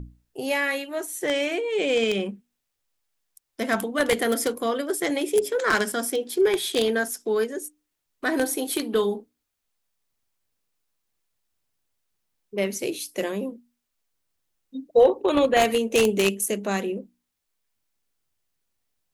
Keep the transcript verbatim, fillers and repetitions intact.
E aí você. Daqui a pouco o bebê tá no seu colo e você nem sentiu nada, só sente mexendo as coisas, mas não sente dor. Deve ser estranho. O corpo não deve entender que você pariu.